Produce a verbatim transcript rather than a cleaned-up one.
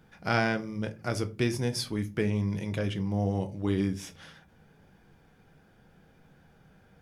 Um, as a business, we've been engaging more with